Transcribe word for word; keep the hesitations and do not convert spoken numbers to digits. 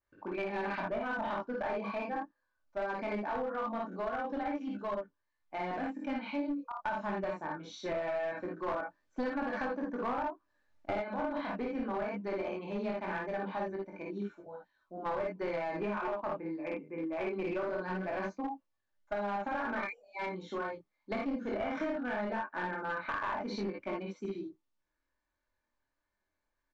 يعني انا حباها فحطيت اي حاجه، فكانت اول رغبه تجاره وطلعت لي تجاره. آه بس كان حلمي ابقى في هندسه مش آه في تجاره. بس لما دخلت التجاره آه برضه حبيت المواد، لان هي كان عندنا محاسبه تكاليف ومواد ليها علاقه بالعلم الرياضه اللي انا درسته، ففرق معايا يعني شويه. لكن في الاخر لا، انا ما حققتش اللي كان نفسي فيه.